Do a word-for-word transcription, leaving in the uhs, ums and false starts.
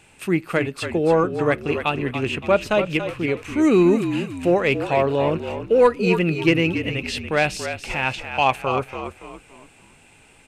free credit score directly on your dealership website, get pre-approved for a car loan, or even getting an express cash offer